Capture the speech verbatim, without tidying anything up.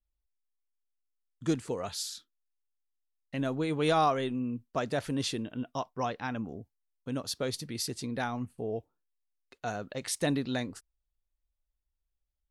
good for us. You know, we, we are in, by definition, an upright animal. We're not supposed to be sitting down for uh, extended length